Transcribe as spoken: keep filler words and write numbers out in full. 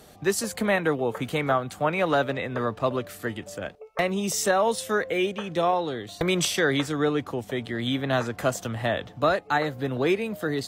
This is Commander Wolf. He came out in twenty eleven in the Republic Frigate set. And he sells for eighty dollars. I mean, sure, he's a really cool figure. He even has a custom head. But I have been waiting for his